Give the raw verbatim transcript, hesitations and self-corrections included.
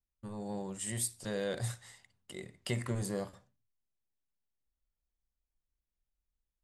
ou juste euh, que- quelques heures.